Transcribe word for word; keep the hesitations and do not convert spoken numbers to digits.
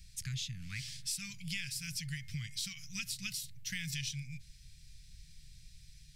discussion, Mike. So yes, that's a great point. So let's let's transition.